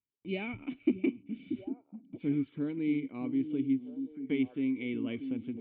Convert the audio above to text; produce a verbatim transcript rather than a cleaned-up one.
Yeah. So he's currently, obviously, he's facing a life sentence